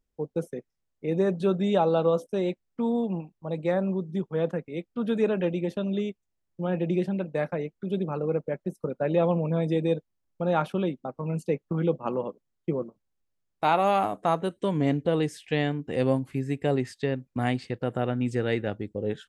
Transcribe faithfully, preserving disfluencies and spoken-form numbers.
করতেছে, এদের যদি আল্লাহর হস্তে একটু উম মানে জ্ঞান বুদ্ধি হয়ে থাকে, একটু যদি এরা ডেডিকেশনলি মানে ডেডিকেশনটা দেখায়, একটু যদি ভালো করে প্র্যাকটিস করে, তাইলে আমার মনে হয় যে এদের মানে আসলেই পারফরমেন্সটা একটু হইলেও ভালো হবে। কি বলো? তারা, তাদের তো মেন্টাল স্ট্রেংথ এবং ফিজিক্যাল স্ট্রেংথ নাই, সেটা তারা নিজেরাই দাবি করে।